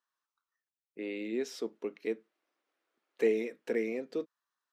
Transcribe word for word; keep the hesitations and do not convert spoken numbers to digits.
Isso, porque Te- Trento